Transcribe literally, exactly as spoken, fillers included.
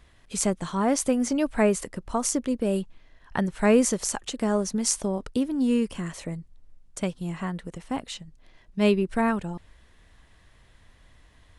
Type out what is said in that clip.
He said the highest things in your praise that could possibly be, and the praise of such a girl as Miss Thorpe, even you, Catherine," taking her hand with affection, "may be proud of."